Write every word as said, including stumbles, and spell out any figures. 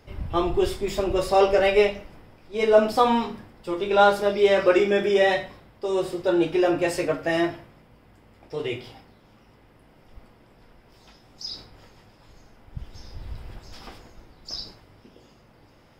हम कुछ क्वेश्चन को सॉल्व करेंगे। ये लमसम छोटी क्लास में भी है, बड़ी में भी है, तो सूत्र निकल हम कैसे करते हैं तो देखिए।